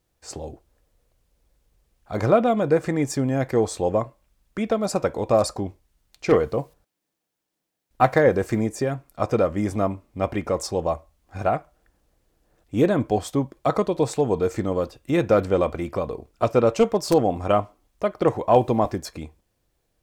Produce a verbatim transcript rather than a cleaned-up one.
slov. Ak hľadáme definíciu nejakého slova, pýtame sa tak otázku, čo je to? Aká je definícia, a teda význam napríklad slova hra? Jeden postup, ako toto slovo definovať, je dať veľa príkladov. A teda čo pod slovom hra, tak trochu automaticky